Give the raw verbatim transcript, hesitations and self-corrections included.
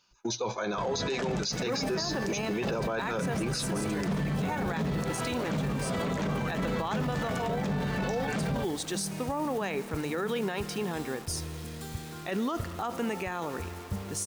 fußt auf einer Auslegung des Textes durch die Mitarbeiter links von ihm. At the bottom of the hole, old tools just thrown away from the early nineteen hundreds. And look up in the gallery.